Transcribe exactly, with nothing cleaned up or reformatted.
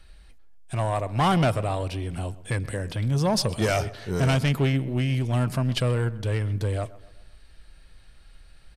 And a lot of my methodology in health in parenting is also healthy. Yeah, yeah. And I think we, we learn from each other day in and day out.